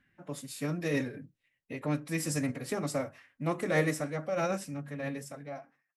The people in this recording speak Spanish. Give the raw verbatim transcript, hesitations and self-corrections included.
posición del, eh, como tú dices, de la impresión. O sea, no que la L salga parada, sino que la L salga